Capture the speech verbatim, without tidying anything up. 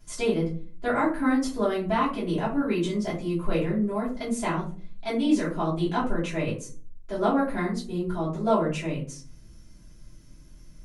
Stated, there are currents flowing back in the upper regions at the equator north and south, and these are called the upper trades, the lower currents being called the lower trades.